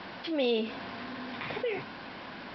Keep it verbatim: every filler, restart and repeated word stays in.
To me. Come here.